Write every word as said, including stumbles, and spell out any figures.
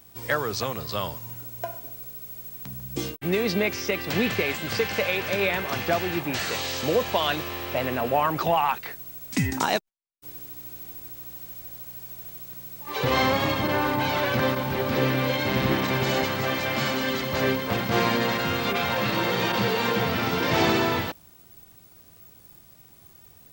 Arizona's own. News Mix six weekdays from six to eight A M on W B six. More fun than an alarm clock. I